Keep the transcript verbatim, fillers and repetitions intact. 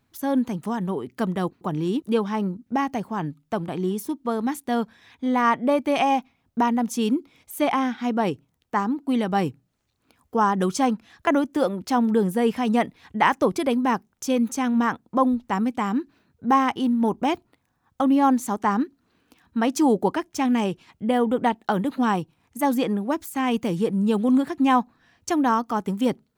Sơn, thành phố Hà Nội cầm đầu quản lý, điều hành ba tài khoản tổng đại lý Supermaster là đê tê e ba năm chín, xê a hai bảy, tám quy lờ bảy. Qua đấu tranh, các đối tượng trong đường dây khai nhận đã tổ chức đánh bạc trên trang mạng Bông tám mươi tám, ba in một bet, Onion sáu mươi tám. Máy chủ của các trang này đều được đặt ở nước ngoài, giao diện website thể hiện nhiều ngôn ngữ khác nhau, trong đó có tiếng Việt.